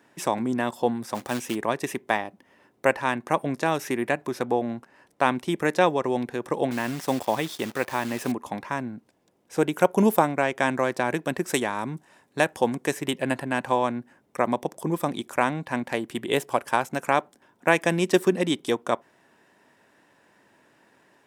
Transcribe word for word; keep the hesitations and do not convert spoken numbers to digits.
สองมีนาคมสองพันสี่ร้อยเจ็ดสิบแปดประทานพระองค์เจ้าสิริรัตน์บุษบงตามที่พระเจ้าวรวงศ์เธอพระองค์นั้นทรงขอให้เขียนประทานในสมุดของท่านสวัสดีครับคุณผู้ฟังรายการรอยจารึกบันทึกสยามและผมกฤษดิษฐ์อนันทนาธรกลับมาพบคุณผู้ฟังอีกครั้งทางไทย พี บี เอส Podcast นะครับรายการนี้จะฟื้นอดีตเกี่ยวกับ